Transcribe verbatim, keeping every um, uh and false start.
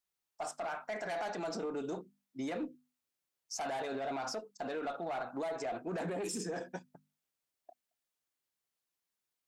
Pas praktek ternyata cuma suruh duduk, diem, sadari udara masuk, sadari udah keluar, dua jam, udah beres.